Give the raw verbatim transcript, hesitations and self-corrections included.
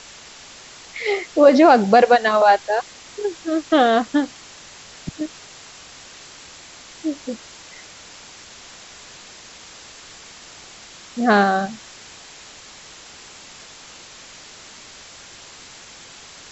वो जो अकबर बना हुआ था। हाँ। हाँ